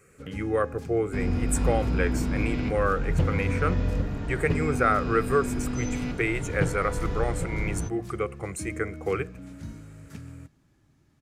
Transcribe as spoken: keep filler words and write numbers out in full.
you are proposing, it's complex and need more explanation, you can use a reverse squeeze page, as Russell Brunson in his book Dot Com Secret call it.